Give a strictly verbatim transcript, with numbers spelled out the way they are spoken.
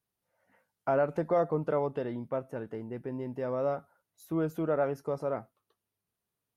Arartekoa kontra-botere inpartzial eta independentea bada, zu hezur haragizkoa zara?